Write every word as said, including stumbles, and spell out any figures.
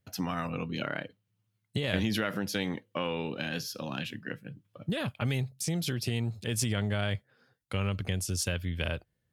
tomorrow it'll be all right. Yeah. And he's referencing O as Elijah Griffin. But. Yeah. I mean, seems routine. It's a young guy going up against a savvy vet.